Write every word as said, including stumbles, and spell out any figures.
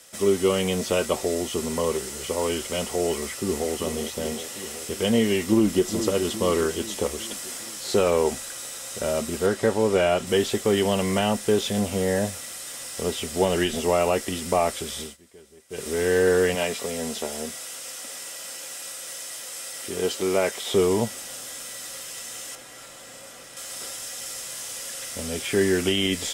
glue going inside the holes of the motor. There's always vent holes or screw holes on these things. If any of the glue gets inside this motor, it's toast. So uh, be very careful with that. Basically, you want to mount this in here. Well, this is one of the reasons why I like these boxes, is because they fit very nicely inside. Just like so. And make sure your leads